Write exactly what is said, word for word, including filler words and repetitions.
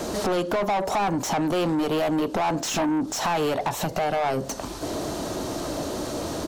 Ble gofal plant am ddim i rieni blant rhwng tair a phedair oed.